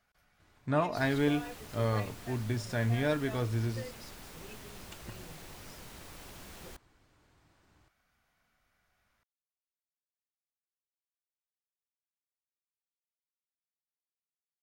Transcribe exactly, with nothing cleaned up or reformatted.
Now I will uh, put this sign here because this is